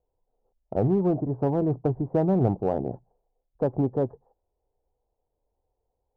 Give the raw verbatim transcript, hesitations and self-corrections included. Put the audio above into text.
Они его интересовали в профессиональном плане. Как-никак,